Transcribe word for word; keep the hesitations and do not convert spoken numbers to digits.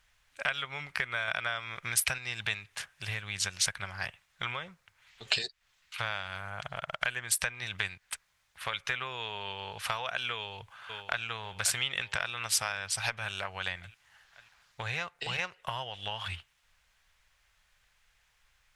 قال له ممكن انا مستني البنت اللي هي لويزا اللي ساكنه معايا. المهم، اوكي. فقال لي مستني البنت. فقلت له، فهو قال له قال له بس مين انت؟ قال له انا صا- صاحبها الاولاني. وهي ايه؟ وهي اه والله.